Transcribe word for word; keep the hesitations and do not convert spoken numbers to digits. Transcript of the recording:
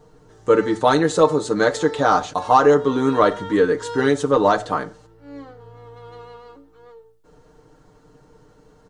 But if you find yourself with some extra cash, a hot air balloon ride could be the experience of a lifetime.